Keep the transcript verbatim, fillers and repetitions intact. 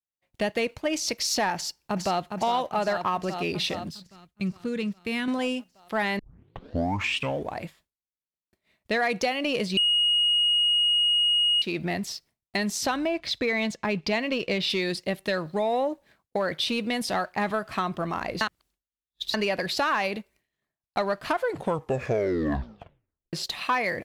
that they place success above, above all above, other above, obligations, above, above, including family, friends, personal life. Their identity is achievements, and some may experience identity issues if their role or achievements are ever compromised. On the other side, a recovering corporate is tired